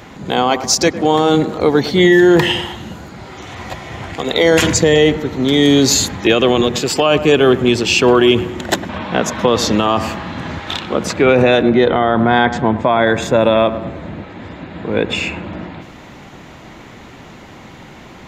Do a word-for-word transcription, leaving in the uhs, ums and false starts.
Now I could stick one over here on the air intake. We can use, the other one looks just like it, or we can use a shorty. That's close enough. Let's go ahead and get our maximum fire set up, which